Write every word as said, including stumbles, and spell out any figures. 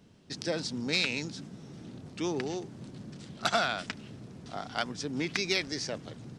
Distance means to, I would say, mitigate the suffering.